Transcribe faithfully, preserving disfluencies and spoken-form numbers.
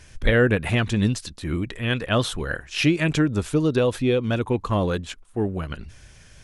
Paired at Hampton Institute and elsewhere, she entered the Philadelphia Medical College for Women.